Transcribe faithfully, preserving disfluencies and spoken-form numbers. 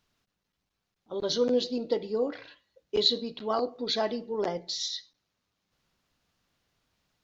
A les zones d'interior és habitual posar-hi bolets.